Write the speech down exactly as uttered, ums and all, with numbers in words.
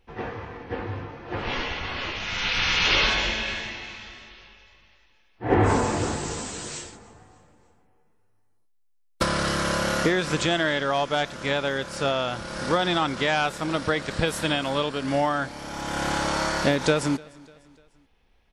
Here's the generator all back together. It's uh, running on gas. I'm going to break the piston in a little bit more. And it doesn't